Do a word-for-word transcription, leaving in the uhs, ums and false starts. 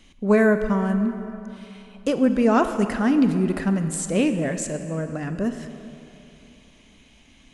Whereupon, "It would be awfully kind of you to come and stay there," said Lord Lambeth.